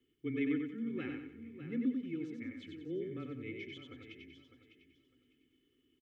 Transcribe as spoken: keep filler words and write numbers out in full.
When they were through laughing, Nimbleheels answered Old Mother Nature's questions.